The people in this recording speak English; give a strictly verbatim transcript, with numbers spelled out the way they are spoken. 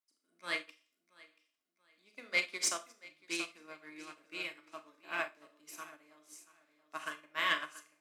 like, like, like you can make yourself be whoever you want to be in a public eye, but be somebody else behind a mask.